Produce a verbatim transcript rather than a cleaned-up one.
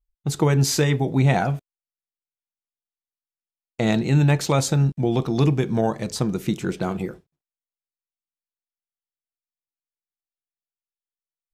Let's go ahead and save what we have. And in the next lesson, we'll look a little bit more at some of the features down here.